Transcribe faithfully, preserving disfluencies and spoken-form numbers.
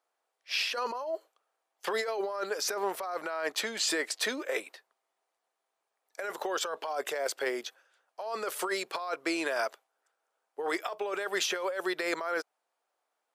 Shamo, three oh one, seven five nine, two six two eight. And of course our podcast page on the free Podbean app, where we upload every show every day minus